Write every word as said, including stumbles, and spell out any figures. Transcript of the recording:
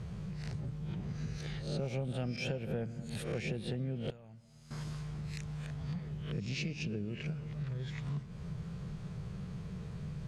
Zarządzam przerwę w posiedzeniu do dzisiaj czy do jutra?